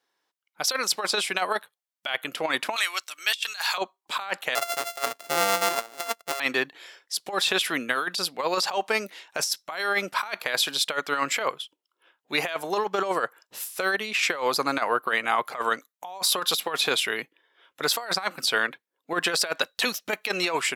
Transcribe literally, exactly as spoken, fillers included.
I started the Sports History Network back in twenty twenty with the mission to help podcast minded sports history nerds, as well as helping aspiring podcasters to start their own shows. We have a little bit over thirty shows on the network right now covering all sorts of sports history, but as far as I'm concerned, we're just at the toothpick in the ocean.